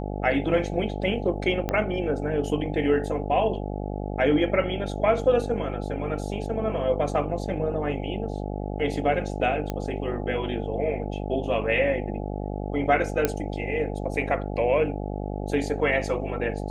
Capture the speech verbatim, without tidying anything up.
Aí durante muito tempo eu fiquei indo pra Minas, né? Eu sou do interior de São Paulo, aí eu ia pra Minas quase toda semana. Semana sim, semana não. Eu passava uma semana lá em Minas, conheci várias cidades, passei por Belo Horizonte, Pouso Alegre, fui em várias cidades pequenas, passei em Capitólio. Não sei se você conhece alguma dessas.